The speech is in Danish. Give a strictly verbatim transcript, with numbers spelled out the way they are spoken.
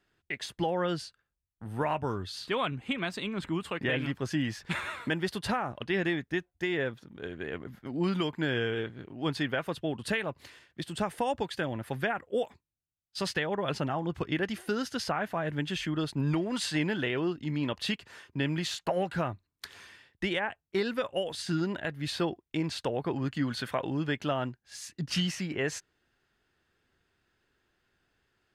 explorers, robbers. Det var en hel masse engelske udtryk. Ja, lige præcis. Men hvis du tager, og det her det, det, det er øh, udelukkende, øh, uanset hvad for et sprog du taler, hvis du tager forbogstaverne for hvert ord, så staver du altså navnet på et af de fedeste sci-fi adventure shooters nogensinde lavet i min optik, nemlig Stalker. Det er elleve år siden, at vi så en Stalker-udgivelse fra udvikleren G C S.